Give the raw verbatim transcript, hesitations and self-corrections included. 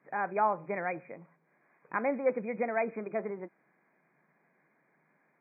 of y'all's generation. I'm envious of your generation because it is a